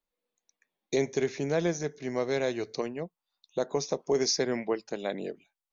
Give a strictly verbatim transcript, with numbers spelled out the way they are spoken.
Entre finales de primavera y otoño, la costa puede ser envuelta en la niebla.